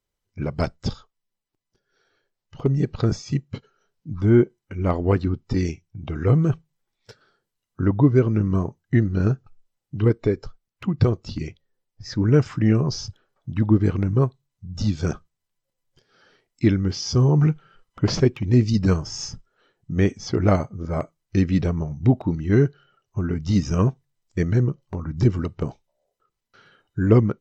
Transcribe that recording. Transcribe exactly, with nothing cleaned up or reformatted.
l'abattre. Premier principe de la royauté de l'homme, le gouvernement humain doit être tout entier sous l'influence du gouvernement divin. Il me semble que c'est une évidence, mais cela va évidemment beaucoup mieux en le disant et même en le développant. L'homme